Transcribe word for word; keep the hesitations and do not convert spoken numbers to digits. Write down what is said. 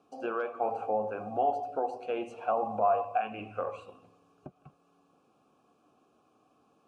the record for the most pro skates held by any person.